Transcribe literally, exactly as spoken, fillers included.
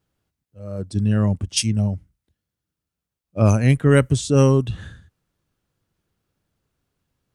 uh, De Niro and Pacino uh, Anchor episode.